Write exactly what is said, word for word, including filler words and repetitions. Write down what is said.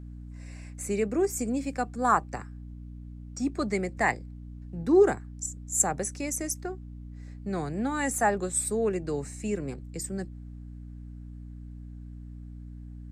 Cerebro significa plata, tipo de metal. Dura, ¿sabes qué es esto? No, no es algo sólido o firme, es una